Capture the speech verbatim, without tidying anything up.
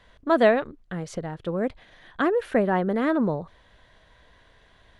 "Mother," I said afterward, "I'm afraid I am an animal."